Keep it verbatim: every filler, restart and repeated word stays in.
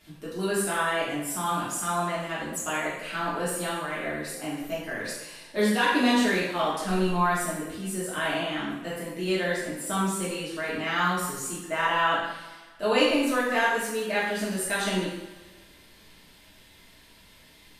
The Bluest Eye and Song of Solomon have inspired countless young writers and thinkers. There's a documentary called Toni Morrison, The Pieces I Am, that's in theaters in some cities right now, so seek that out. The way things worked out this week after some discussion,